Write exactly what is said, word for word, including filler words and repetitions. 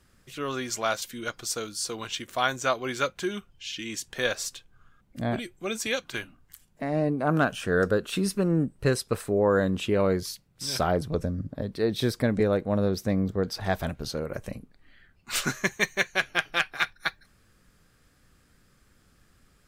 Particularly these last few episodes. So when she finds out what he's up to, she's pissed. Uh, what, do you, what is he up to? And I'm not sure, but she's been pissed before, and she always yeah. sides with him. It, it's just going to be like one of those things where it's half an episode, I think.